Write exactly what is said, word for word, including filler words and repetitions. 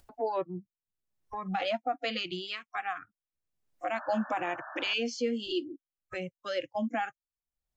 por, por varias papelerías para, para comparar precios y pues poder comprar